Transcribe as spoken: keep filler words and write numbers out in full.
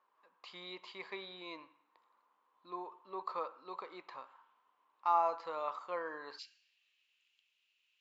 T Tehin look look look it at her